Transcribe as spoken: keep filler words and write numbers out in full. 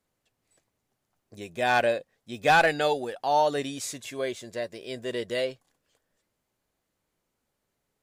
You gotta, you gotta know with all of these situations at the end of the day,